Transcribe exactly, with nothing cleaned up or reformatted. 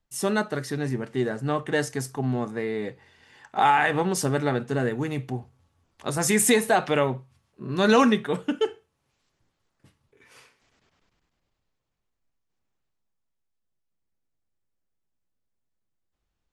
Son atracciones divertidas, no creas que es como de, ay, vamos a ver la aventura de Winnie Pooh. O sea, sí, sí está, pero no es lo único.